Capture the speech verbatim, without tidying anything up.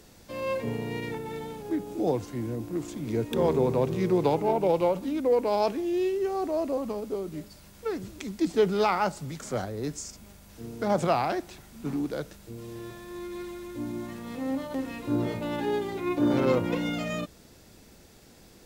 Mit Morfine, Profil, da da da di da da da da di da da di da da da da di. It is the last big fight. You have right to do that. Uh,